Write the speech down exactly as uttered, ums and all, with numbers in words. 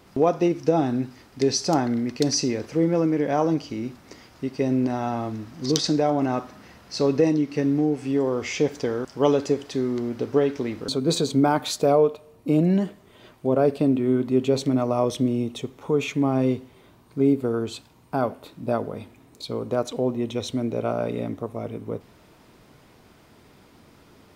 What they've done this time, you can see a three millimeter Allen key. You can um, loosen that one up, so then you can move your shifter relative to the brake lever. So this is maxed out in. What I can do, the adjustment allows me to push my levers out that way. So that's all the adjustment that I am provided with.